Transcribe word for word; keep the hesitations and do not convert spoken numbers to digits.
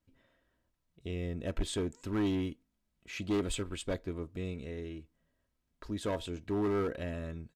In episode three, she gave us her perspective of being a police officer's daughter and